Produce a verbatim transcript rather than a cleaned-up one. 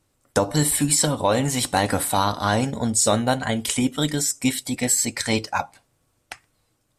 Doppelfüßer rollen sich bei Gefahr ein und sondern ein klebriges, giftiges Sekret ab.